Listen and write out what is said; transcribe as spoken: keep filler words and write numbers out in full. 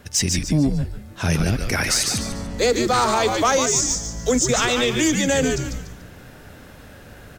C D U Heiner Geißler. Wer die Wahrheit weiß und sie eine Lüge nennt,